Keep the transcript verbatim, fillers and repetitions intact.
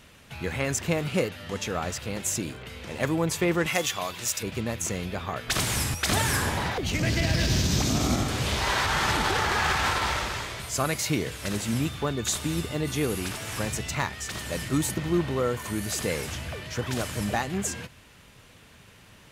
Your hands can't hit what your eyes can't see, and everyone's favorite hedgehog has taken that saying to heart. Sonic's here, and his unique blend of speed and agility grants attacks that boost the blue blur through the stage, tripping up combatants